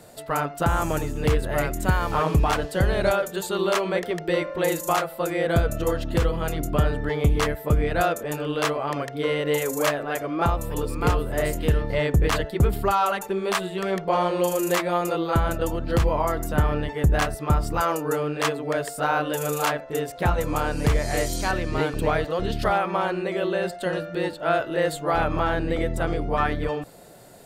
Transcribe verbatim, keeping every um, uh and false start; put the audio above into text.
It's prime time on these niggas, prime time. I'm about to turn it up just a little, making big plays, about to fuck it up. George Kittle, honey buns, bring it here, fuck it up in a little. I'ma get it wet like a mouthful of Skittles, ayy. Hey bitch, I keep it fly like the missiles you ain't bond. Little nigga on the line, double dribble R-Town, nigga, that's my slime. Real niggas west side, living life this Cali, my nigga, ayy. Cali, my nigga, twice, don't just try it, my nigga. Let's turn this bitch up, let's ride, my nigga. Tell me why you don't